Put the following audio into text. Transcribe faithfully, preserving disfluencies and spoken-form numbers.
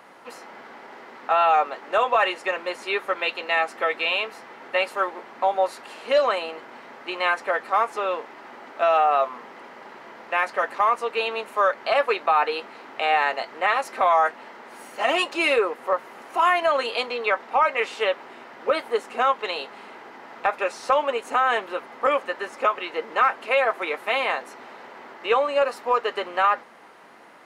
Um, nobody's going to miss you for making NASCAR games. Thanks for almost killing the NASCAR console, um, NASCAR console gaming for everybody. And NASCAR, thank you for finally ending your partnership with this company after so many times of proof that this company did not care for your fans. The only other sport that did not